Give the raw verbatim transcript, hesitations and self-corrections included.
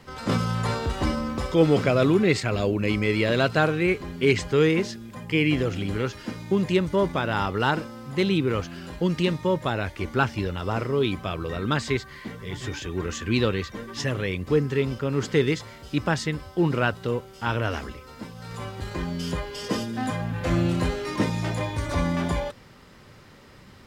Como cada lunes a la una y media de la tarde, esto es Queridos Libros, un tiempo para hablar de libros, un tiempo para que Plácido Navarro y Pablo Dalmases, eh, sus seguros servidores, se reencuentren con ustedes y pasen un rato agradable.